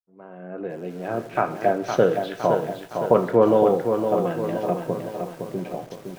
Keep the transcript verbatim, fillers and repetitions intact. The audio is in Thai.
มาหรืออะไรเงี้ยครับผ่านการเสิร์ชของคนทั่วโลกประมาณเนี้ยครับผมครับคุณ